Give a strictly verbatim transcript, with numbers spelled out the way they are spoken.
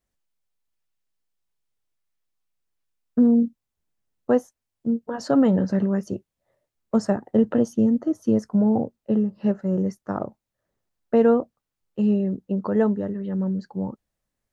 Mm, pues más o menos algo así. O sea, el presidente sí es como el jefe del Estado, pero eh, en Colombia lo llamamos como